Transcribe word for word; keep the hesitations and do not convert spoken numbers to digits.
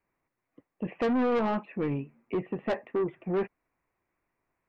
The femoral artery is susceptible to peripheral